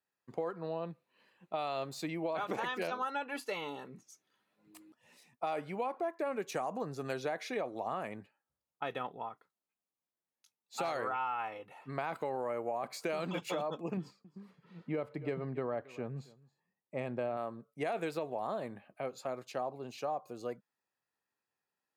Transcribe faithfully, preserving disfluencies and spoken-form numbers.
important one. Um, so you walk About back time down. Someone understands. Uh, you walk back down to Choblin's, and there's actually a line. I don't walk. Sorry. I ride. McElroy walks down to Choblin's. You have to give him directions. And, um, yeah, there's a line outside of Choblin's shop. There's, like,